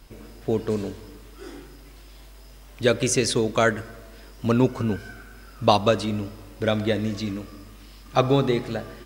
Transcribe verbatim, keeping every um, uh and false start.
photo नूं जां किसी सो कार्ड मनुख नूं, बाबा जी नूं, ब्रह्म ज्ञानी जी नूं अगों देख लै,